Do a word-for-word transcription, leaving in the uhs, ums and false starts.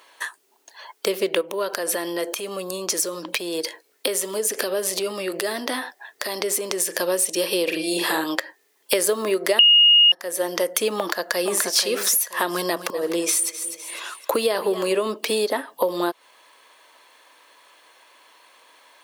David Obuwa akazaanira tiimu nyingi z'omupiira, ezimwe zikaba ziri omu Uganda kandi ezindi zikaba ziri aheeru y'eihanga. Ez'omu Uganda akazaanira tiimu nka Kahizi Chiefs hamwe na Police. Kuyahumwire omupiira omwaka